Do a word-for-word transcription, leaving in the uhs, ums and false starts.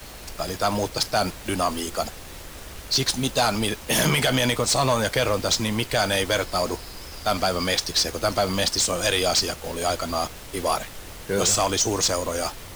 Eli tämä muuttaisi tämän dynamiikan. Siksi mitään, minkä minä niin sanon ja kerron tässä, niin mikään ei vertaudu tämän päivän mestikseen, kun tämän päivän mestissä on eri asia kuin oli aikanaan Ivari, Kyllä. jossa oli suurseuroja